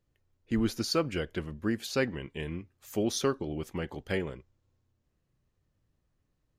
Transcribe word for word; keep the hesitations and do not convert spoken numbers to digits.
He was the subject of a brief segment in "Full Circle with Michael Palin".